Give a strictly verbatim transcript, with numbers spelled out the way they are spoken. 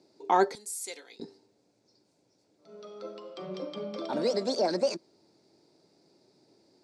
are considering.